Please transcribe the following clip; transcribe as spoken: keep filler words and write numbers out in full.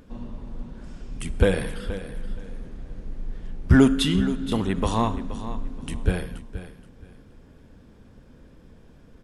du Père, blotti dans les bras du Père.